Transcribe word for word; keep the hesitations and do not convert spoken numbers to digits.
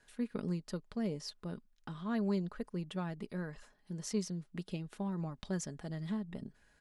frequently took place, but a high wind quickly dried the earth, and the season became far more pleasant than it had been.